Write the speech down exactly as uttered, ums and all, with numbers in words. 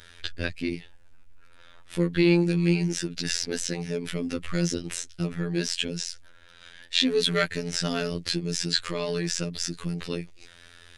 Becky, for being the means of dismissing him from the presence of her mistress. She was reconciled to Missus Crawley subsequently.